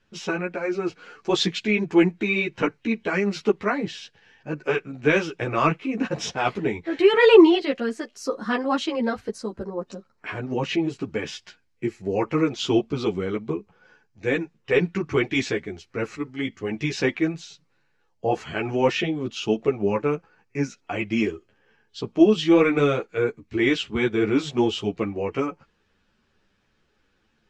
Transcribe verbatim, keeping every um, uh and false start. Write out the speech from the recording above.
sanitizers for sixteen, twenty, thirty times the price. And, uh, there's anarchy that's happening. But do you really need it, or is it so hand washing enough with soap and water? Hand washing is the best. If water and soap is available, then ten to twenty seconds, preferably twenty seconds of hand washing with soap and water is ideal. Suppose you're in a, a place where there is no soap and water.